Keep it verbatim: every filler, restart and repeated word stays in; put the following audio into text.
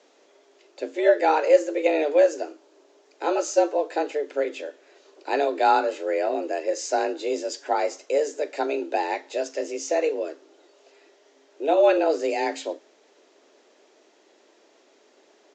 To fear God is the beginning of wisdom. I'm a simple country preacher. I know God is real and that his son, Jesus Christ, is the coming back just as he said he would. No one knows the actual